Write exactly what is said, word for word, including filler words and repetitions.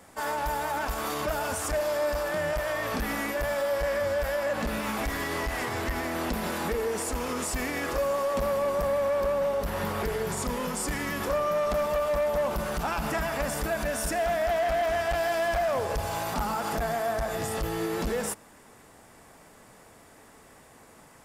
Pra sempre Ele ressuscitou, ressuscitou, a terra estremeceu, a terra estremeceu.